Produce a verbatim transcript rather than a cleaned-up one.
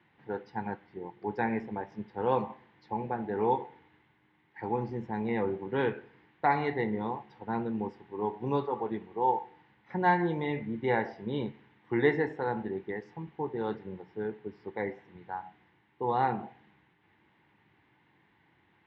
그렇지 않았지요. 오 장에서 말씀처럼 정반대로 다곤신상의 얼굴을 땅에 대며 절하는 모습으로 무너져 버림으로 하나님의 위대하심이 블레셋 사람들에게 선포되어지는 것을 볼 수가 있습니다. 또한